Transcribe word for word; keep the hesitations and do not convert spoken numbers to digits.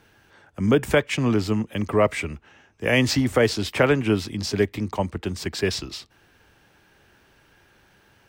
Amid factionalism and corruption, the A N C faces challenges in selecting competent successors.